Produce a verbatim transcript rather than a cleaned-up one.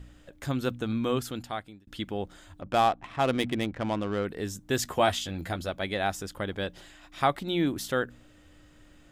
comes up the most when talking to people about how to make an income on the road is this question comes up. I get asked this quite a bit. How can you start